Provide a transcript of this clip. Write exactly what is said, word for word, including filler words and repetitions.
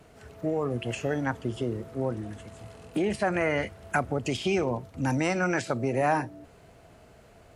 Όλο το σώμα είναι ναυτική, όλοι είναι ναυτικοί. Ήρθανε από τυχείο να μένουν στον Πειραιά.